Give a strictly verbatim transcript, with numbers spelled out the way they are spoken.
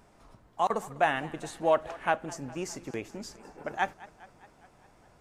out of band, which is what happens in these situations, but